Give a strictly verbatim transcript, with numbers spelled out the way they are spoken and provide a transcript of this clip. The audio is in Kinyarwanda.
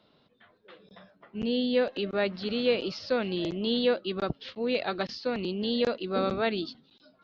n'iyo ibagiriye isoni, n'iyo ibapfuye agasoni, n'iyo ibababariye